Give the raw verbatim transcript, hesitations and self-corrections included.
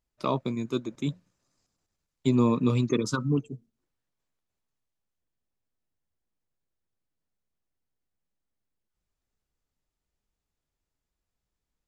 estamos pendientes de ti y no, nos interesas mucho.